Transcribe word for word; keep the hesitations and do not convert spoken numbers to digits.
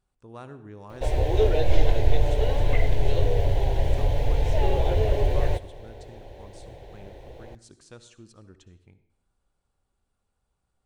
The latter realized that was meditating upon some plan for bringing success to his undertaking.